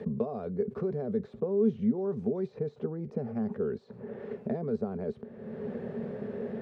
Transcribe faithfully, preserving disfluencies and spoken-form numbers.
bug could have exposed your voice history to hackers. Amazon has